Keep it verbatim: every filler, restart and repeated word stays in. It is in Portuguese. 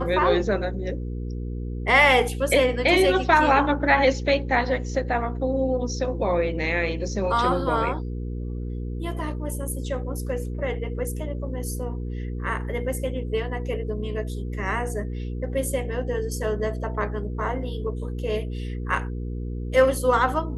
Meu fala. irmão já na minha. É, tipo assim, ele Ele, não ele dizia não que queria. falava pra respeitar, já que você tava com o seu boy, né? Ainda o seu último boy. Aham. E eu tava começando a sentir algumas coisas por ele. Depois que ele começou, a- depois que ele veio naquele domingo aqui em casa, eu pensei, meu Deus do céu, ele deve estar pagando com a língua, porque a- eu zoava